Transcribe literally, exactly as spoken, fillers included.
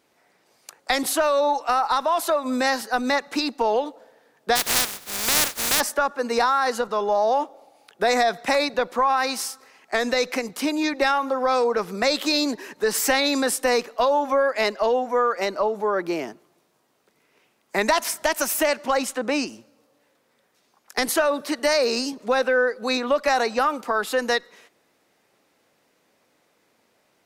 And so uh, I've also mes- uh, met people that have messed up in the eyes of the law. They have paid the price, and they continue down the road of making the same mistake over and over and over again. And that's, that's a sad place to be. And so today, whether we look at a young person that